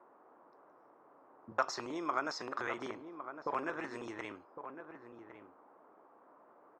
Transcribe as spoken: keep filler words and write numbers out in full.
Ddeqs n yimeɣnasen iqbayliyen uɣen abrid n yidrimen.